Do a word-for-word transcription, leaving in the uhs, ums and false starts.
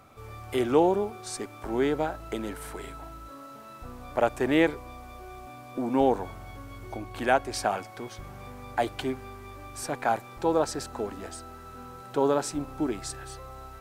El oro se prueba en el fuego. Para tener un oro con quilates altos hay que sacar todas las escorias, todas las impurezas.